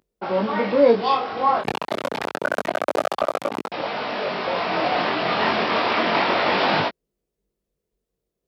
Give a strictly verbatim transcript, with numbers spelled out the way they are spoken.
Going to the bridge.